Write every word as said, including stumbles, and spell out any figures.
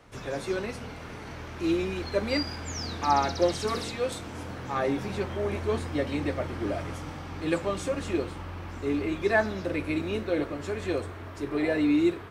operaciones, y también a consorcios, a edificios públicos y a clientes particulares. En los consorcios, el, el gran requerimiento de los consorcios se podría dividir